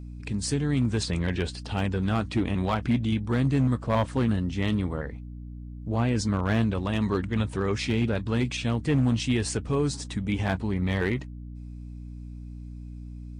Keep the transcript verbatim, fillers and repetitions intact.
considering the singer just tied a knot to N Y P D Brendan McLaughlin in January. Why is Miranda Lambert gonna throw shade at Blake Shelton when she is supposed to be happily married?